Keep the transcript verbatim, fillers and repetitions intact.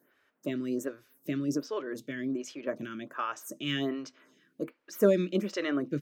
families of families of soldiers bearing these huge economic costs. And like, so I'm interested in like,